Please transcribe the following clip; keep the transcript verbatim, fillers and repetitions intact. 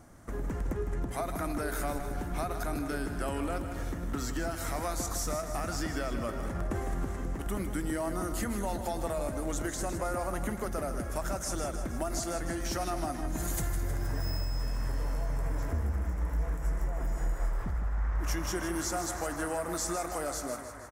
Har qanday xalq, har qanday davlat bizga havas qilsa arziydi albatta. Butun dunyoni kim lol qoldira oladi? O'zbekiston bayrog'ini kim ko'taradi? Faqat sizlar. Men sizlarga ishonaman. uchinchi Renessans poydevorini sizlar qo'yasizlar.